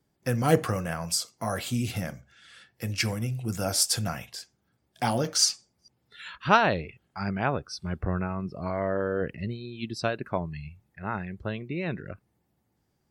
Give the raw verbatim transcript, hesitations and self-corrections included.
and my pronouns are he, him. And joining with us tonight, Alex. Hi, I'm Alex. My pronouns are any you decide to call me, and I am playing Deandra.